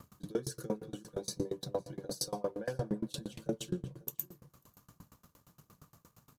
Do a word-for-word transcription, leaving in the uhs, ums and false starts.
Os dois campos de conhecimento na aplicação é meramente indicativo.